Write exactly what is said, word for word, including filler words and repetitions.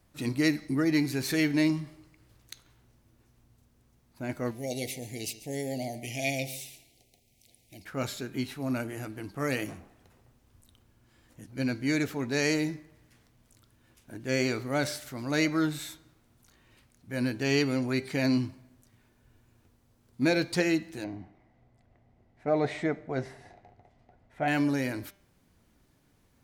In greetings this evening, thank our brother for his prayer on our behalf, and trust that each one of you have been praying. It's been a beautiful day, a day of rest from labors. It's been a day when we can meditate and fellowship with family and